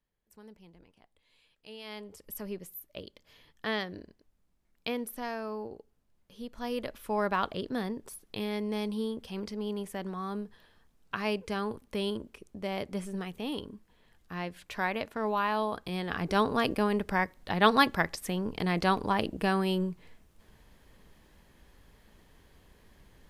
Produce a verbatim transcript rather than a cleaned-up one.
It's when the pandemic hit. And so he was eight. Um, and so he played for about eight months. And then he came to me and he said, Mom, I don't think that this is my thing. I've tried it for a while and I don't like going to practice. I don't like practicing and I don't like going